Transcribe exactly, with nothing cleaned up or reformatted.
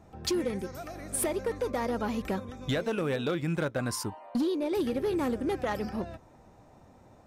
చూడండి, సరికొత్త ధారావాహిక ఎదలోయల్లో ఇంద్రధనస్సు ఈ నెల ఇరవై నాలుగున ప్రారంభం.